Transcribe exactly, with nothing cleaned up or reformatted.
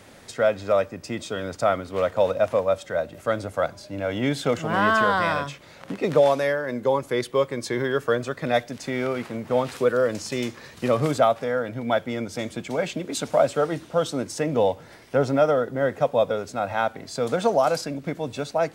Strategies I like to teach during this time is what I call the F O F strategy, friends of friends. You know, use social wow. media to your advantage. You can go on there and go on Facebook and see who your friends are connected to. You can go on Twitter and see, you know, who's out there and who might be in the same situation. You'd be surprised, for every person that's single, there's another married couple out there that's not happy. So there's a lot of single people just like